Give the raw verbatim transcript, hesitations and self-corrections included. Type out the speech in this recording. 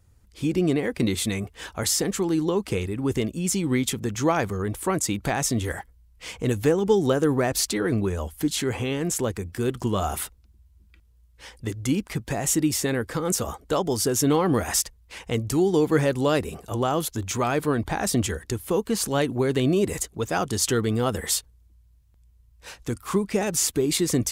Heating and air conditioning are centrally located within easy reach of the driver and front seat passenger. An available leather-wrapped steering wheel fits your hands like a good glove. The deep capacity center console doubles as an armrest, and dual overhead lighting allows the driver and passenger to focus light where they need it without disturbing others. The crew cab's spacious interior